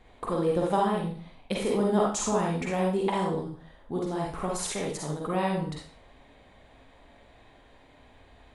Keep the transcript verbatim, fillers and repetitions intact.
Gully the vine, if it were not twined round the elm, would lie prostrate on the ground.